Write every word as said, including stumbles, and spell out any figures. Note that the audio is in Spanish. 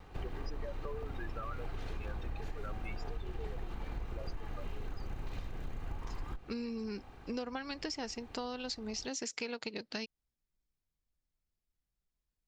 Yo pensé que a todos les daba la oportunidad de que fueran vistos por las compañías. Mm, normalmente se hacen todos los semestres, es que lo que yo te